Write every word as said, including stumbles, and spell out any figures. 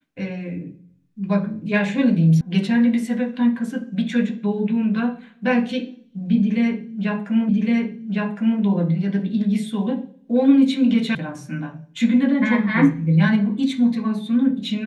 Ee, bak ya şöyle diyeyim. Geçerli bir sebepten kasıt bir çocuk doğduğunda belki bir dile yatkınlığı, dile yatkınlığı da olabilir ya da bir ilgisi olur. O onun için bir geçerlidir aslında. Çünkü neden Hı çok hı. basittir. Yani bu iç motivasyonun için